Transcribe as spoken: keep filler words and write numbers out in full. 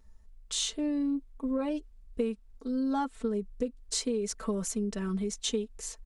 Two great big, lovely big tears coursing down his cheeks.